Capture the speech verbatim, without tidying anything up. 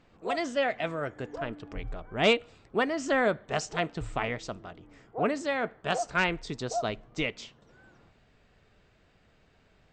When is there ever a good time to break up, right? When is there a best time to fire somebody? When is there a best time to just like ditch?